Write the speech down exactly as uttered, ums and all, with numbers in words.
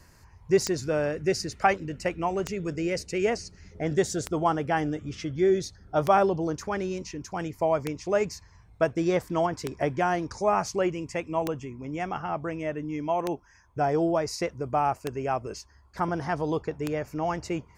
This is, the, this is patented technology with the S T S, and this is the one again that you should use. Available in twenty inch and twenty-five inch legs, but the F ninety, again, class leading technology. When Yamaha bring out a new model, they always set the bar for the others. Come and have a look at the F ninety.